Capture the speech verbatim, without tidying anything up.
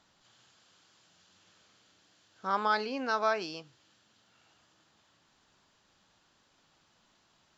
hammali navai